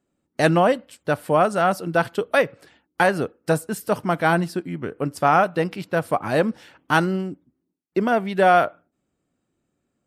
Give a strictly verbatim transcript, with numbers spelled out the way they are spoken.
erneut davor saß und dachte, oi, also, das ist doch mal gar nicht so übel. Und zwar denke ich da vor allem an immer wieder